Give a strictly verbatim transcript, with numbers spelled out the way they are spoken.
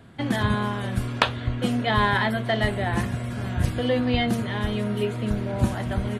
Uh, think, uh, ano talaga, uh, tuloy mo yan uh, yung blazing mo at ang